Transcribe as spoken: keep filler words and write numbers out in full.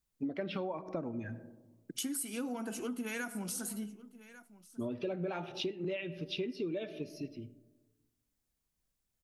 ما كانش هو اكترهم يعني. تشيلسي ايه؟ هو انت مش قلت بيلعب في مانشستر سيتي؟ ما قلت لك بيلعب في تشيل، لعب في تشيلسي ولعب في السيتي.